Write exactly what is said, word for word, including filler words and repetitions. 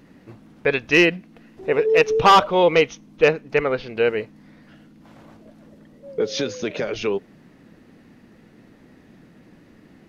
But it did. It was, it's parkour meets de demolition derby. That's just the casual.